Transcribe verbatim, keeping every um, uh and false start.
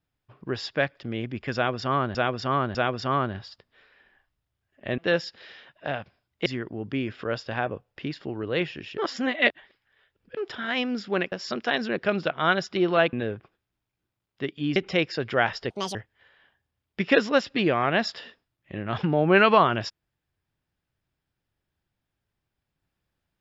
respect me because I was honest. I was honest. I was honest. And this uh, easier it will be for us to have a peaceful relationship. Sometimes when it sometimes when it comes to honesty, like the the easy, it takes a drastic measure. Because let's be honest, in a moment of honesty,